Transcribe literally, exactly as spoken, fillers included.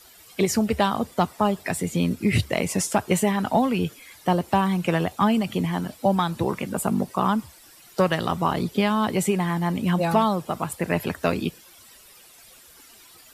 Eli sun pitää ottaa paikkasi siinä yhteisössä, ja sehän oli tälle päähenkilölle ainakin hän oman tulkintansa mukaan todella vaikeaa, ja siinähän hän ihan Joo. valtavasti reflektoi